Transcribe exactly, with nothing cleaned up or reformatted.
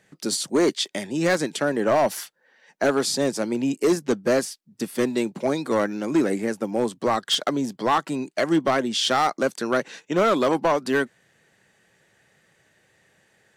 the switch, and he hasn't turned it off ever since. I mean, he is the best defending point guard in the league. Like, he has the most block. Sh- I mean, he's blocking everybody's shot left and right. You know what I love about Derek?